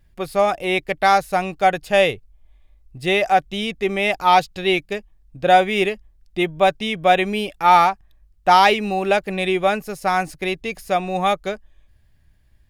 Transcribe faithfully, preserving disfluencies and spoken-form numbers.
रूपसँ एकटा संकर छै, जे अतीतमे ऑस्ट्रिक, द्रविड़, तिब्बती बर्मी आ ताइ मूलक नृवंश सांस्कृतिक समूहक।